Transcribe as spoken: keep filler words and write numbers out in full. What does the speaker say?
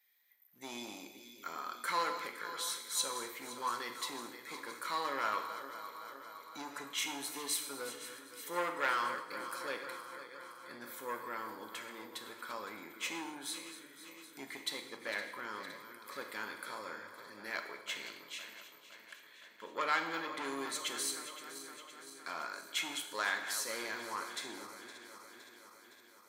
the uh, color pickers. So if you wanted to pick a color out, you could choose this for the foreground and click, and the foreground will turn into the color you choose. You could take the background, click on a color, and that would change. But what I'm going to do is just uh, choose black. Say I want to